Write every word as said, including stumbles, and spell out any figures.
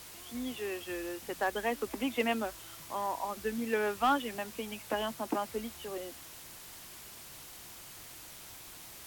si je, je, cette adresse au public. J'ai même, en, en deux mille vingt, j'ai même fait une expérience un peu insolite sur une,